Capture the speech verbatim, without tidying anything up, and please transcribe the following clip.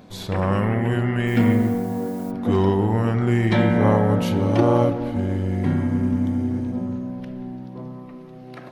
Time with me, go and leave, I want you happy.